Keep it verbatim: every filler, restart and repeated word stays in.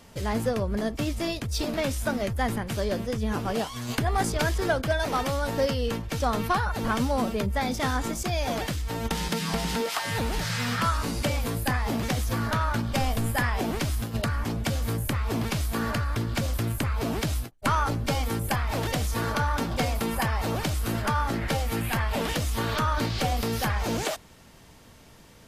来自我们的 D J 七妹送给在场所有自己好朋友。那么喜欢这首歌的宝宝们可以转发弹幕点赞一下啊，谢谢。